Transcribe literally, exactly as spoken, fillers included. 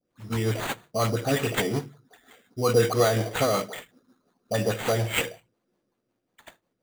views on the packaging were the Grand Turk and the Friendship.